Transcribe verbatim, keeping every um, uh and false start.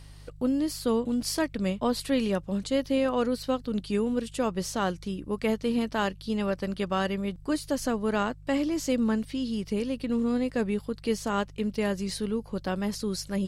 उन्नीस सौ उनसठ में ऑस्ट्रेलिया पहुंचे थे और उस वक्त उनकी उम्र चौबीस साल थी। वो कहते हैं तारकीन वतन के बारे में कुछ तसव्वुरात पहले से मनफी ही थे, लेकिन उन्होंने कभी खुद के साथ इम्तियाजी सुलूक होता महसूस नहीं